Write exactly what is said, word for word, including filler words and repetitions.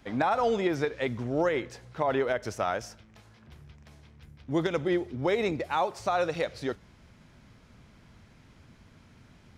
Not only is it a great cardio exercise, we're going to be weighting the outside of the hip. So you're